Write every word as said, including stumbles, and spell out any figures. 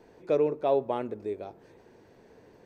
करोड़ का वो बांड देगा।